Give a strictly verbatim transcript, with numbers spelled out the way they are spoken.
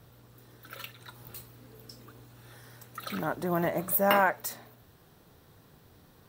I'm not doing it exact.